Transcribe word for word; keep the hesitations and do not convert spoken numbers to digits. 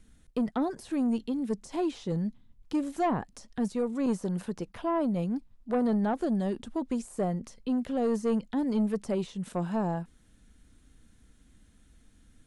In answering the invitation, give that as your reason for declining, when another note will be sent enclosing an invitation for her.